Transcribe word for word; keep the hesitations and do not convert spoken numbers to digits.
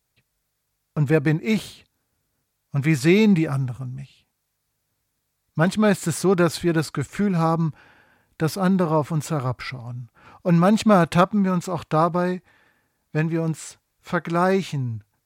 Und wer bin ich? Und wie sehen die anderen mich? Manchmal ist es so, dass wir das Gefühl haben, dass andere auf uns herabschauen. Und manchmal ertappen wir uns auch dabei, wenn wir uns vergleichen